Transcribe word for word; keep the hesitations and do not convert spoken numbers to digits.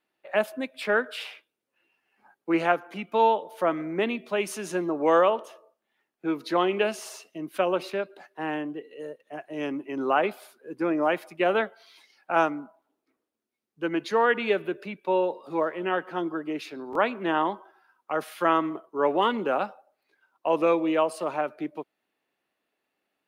ethnic church. We have people from many places in the world who've joined us in fellowship and in, in life, doing life together. Um, the majority of the people who are in our congregation right now are from Rwanda, although we also have people